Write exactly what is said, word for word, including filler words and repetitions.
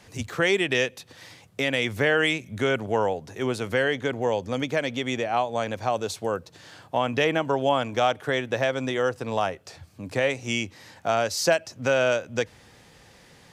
He created it in a very good world. It was a very good world. Let me kind of give you the outline of how this worked. On day number one, God created the heaven, the earth, and light. Okay? He uh, set the, the